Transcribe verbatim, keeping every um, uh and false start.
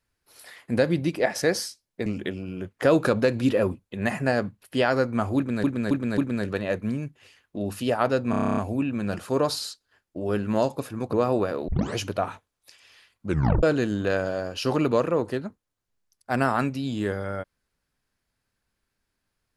ده بيديك احساس ال- الكوكب ده كبير قوي، ان احنا في عدد مهول من من من من البني ادمين، وفي عدد مهول من الفرص والمواقف اللي ممكن وهو والعيش بتاعها. بالنسبه للشغل بره وكده، انا عندي